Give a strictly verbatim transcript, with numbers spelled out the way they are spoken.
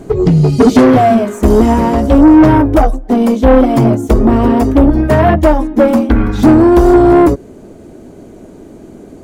Je laisse la vie m'emporter, je laisse ma plume me porter.